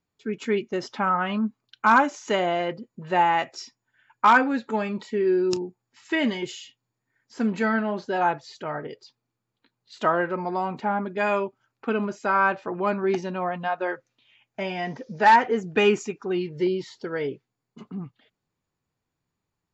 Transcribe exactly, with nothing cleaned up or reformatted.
retreat this time, I said that I was going to finish some journals that I've started. Started them a long time ago, put them aside for one reason or another, and that is basically these three.